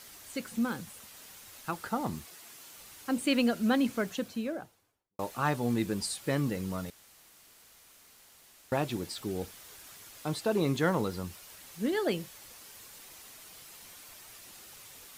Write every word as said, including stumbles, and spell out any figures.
Six months. How come? I'm saving up money for a trip to Europe. Well, I've only been spending money. Graduate school. I'm studying journalism. Really?